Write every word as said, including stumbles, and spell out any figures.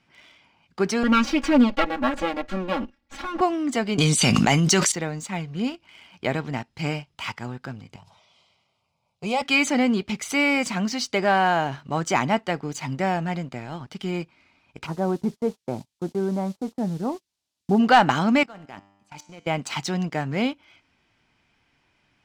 꾸준한 실천이 있다면 맞이하는 분명 성공적인 인생, 만족스러운 삶이 여러분 앞에 다가올 겁니다. 의학계에서는 이 백세 장수 시대가 머지 않았다고 장담하는데요. 특히 다가올 백세 시대, 꾸준한 실천으로 몸과 마음의 건강, 자신에 대한 자존감을